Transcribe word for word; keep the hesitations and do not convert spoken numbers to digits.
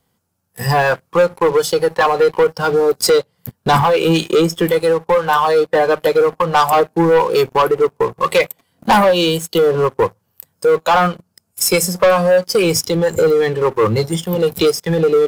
হ্যাঁ প্রয়োগ করব, সেক্ষেত্রে আমাদের করতে হবে হচ্ছে না হয় এই এইচ টু ট্যাগের উপর, না হয় এই প্যারাগ্রাফ ট্যাগের উপর, না হয় পুরো এই বডির উপর, ওকে, না হয় এই এইচটিএমএল এর উপর। তো কারণ সিএসএস করা হচ্ছে এইচটিএমএল এলিমেন্টের উপর, নির্দিষ্ট মানে একটি এইচটিএমএল এলিমেন্টের